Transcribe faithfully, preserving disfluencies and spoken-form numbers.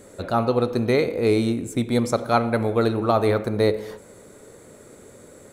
കാന്തപുരത്തിൻ്റെ ഈ C P M സർക്കാരിൻ്റെ മുകളിലുള്ള അദ്ദേഹത്തിൻ്റെ